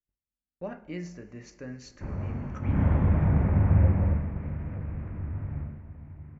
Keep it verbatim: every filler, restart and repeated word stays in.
What is the distance to Nim Green?